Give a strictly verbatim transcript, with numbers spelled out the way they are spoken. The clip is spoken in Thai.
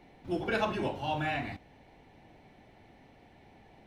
กูก็ไม่ได้เข้าไปอยู่กับพ่อแม่ไง